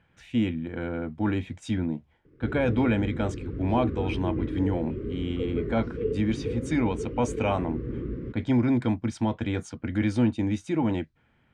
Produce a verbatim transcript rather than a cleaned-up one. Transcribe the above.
портфель более эффективный? Какая доля американских бумаг должна быть в нем? И как диверсифицироваться по странам? Каким рынкам присмотреться при горизонте инвестирования?